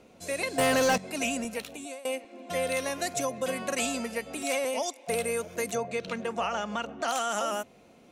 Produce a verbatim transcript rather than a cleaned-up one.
तेरे नैन लकलीन जट्टिए तेरे लैंदा चोबर ड्रीम जट्टिए ओ तेरे उत्ते जोगे पिंड वाला मरदा।